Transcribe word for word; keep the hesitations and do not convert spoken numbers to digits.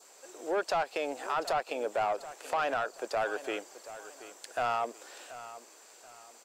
we're talking, I'm talking about fine art photography. Um,